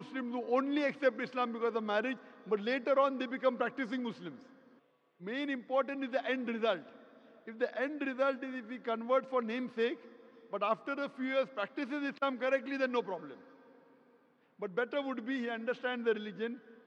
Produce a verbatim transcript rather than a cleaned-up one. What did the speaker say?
Muslims who only accept Islam because of marriage, but later on they become practicing Muslims. Main important is the end result. If the end result is if he converts for namesake, but after a few years practices Islam correctly, then no problem. But better would be he understands the religion,